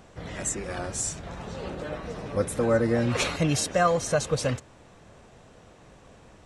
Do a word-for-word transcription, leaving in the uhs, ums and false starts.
S E S. What's the word again? Can you spell sesquicentennial?